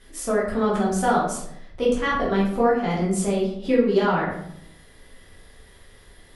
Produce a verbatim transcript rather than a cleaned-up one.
Sort come of themselves. They tap at my forehead and say, "Here we are."